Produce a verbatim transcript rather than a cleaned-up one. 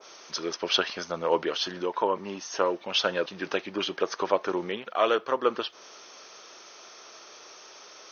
co to jest powszechnie znany objaw, czyli dookoła miejsca ukąszenia, taki duży plackowaty rumień, ale problem też